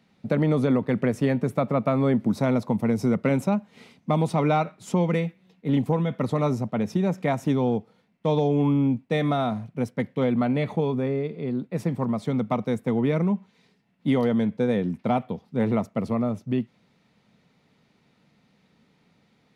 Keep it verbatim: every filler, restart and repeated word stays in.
en términos de lo que el presidente está tratando de impulsar en las conferencias de prensa. Vamos a hablar sobre el informe de personas desaparecidas, que ha sido todo un tema respecto del manejo de el, esa información de parte de este gobierno y obviamente del trato de las personas víctimas.